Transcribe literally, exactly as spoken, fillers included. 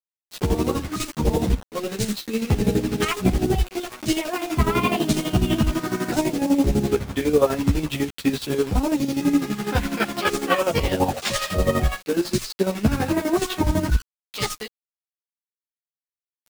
But do I need you to survive? Just not you. Does it still matter which one? Just